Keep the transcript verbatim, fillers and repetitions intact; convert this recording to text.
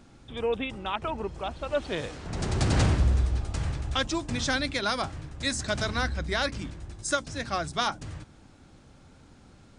विरोधी NATO group का सदस्य है। अचूक निशाने के अलावा इस खतरनाक हथियार की सबसे खास बात